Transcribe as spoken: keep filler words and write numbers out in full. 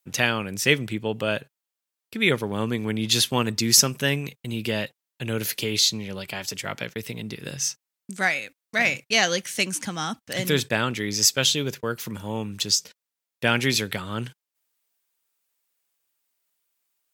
in town and saving people, but it can be overwhelming when you just want to do something and you get a notification and you're like, I have to drop everything and do this. Right, right. Yeah, like things come up. And like there's boundaries, especially with work from home, just boundaries are gone.